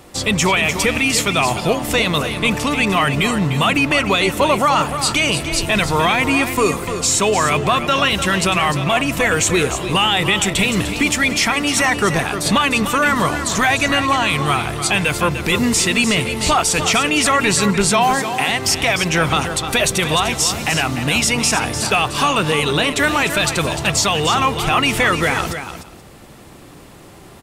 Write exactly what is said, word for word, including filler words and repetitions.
Enjoy activities for the whole family, including our new Mighty Midway full of rides, games, and a variety of food. Soar above the lanterns on our Mighty Ferris wheel. Live entertainment featuring Chinese acrobats, mining for emeralds, dragon and lion rides, and the Forbidden City Mini. Plus a Chinese artisan bazaar and scavenger hunt. Festive lights and amazing sights. The Holiday Lantern Light Festival at Solano County Fairground.